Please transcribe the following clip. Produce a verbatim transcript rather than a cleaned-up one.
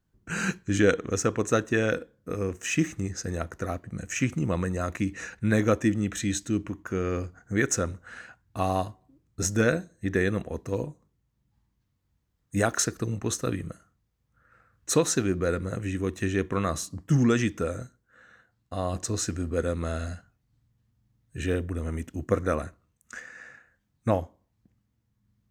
že v podstatě všichni se nějak trápíme, všichni máme nějaký negativní přístup k věcem. A zde jde jenom o to, jak se k tomu postavíme. Co si vybereme v životě, že je pro nás důležité, a co si vybereme, že budeme mít u prdele. No,